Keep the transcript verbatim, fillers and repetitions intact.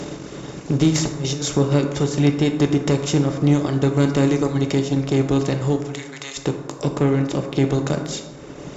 These measures will help facilitate the detection of new underground telecommunication cables and hopefully reduce the occurrence of cable cuts.